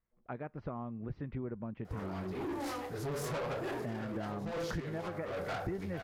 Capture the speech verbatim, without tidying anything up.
I got the song, listened to it a bunch of times, and um, could never get business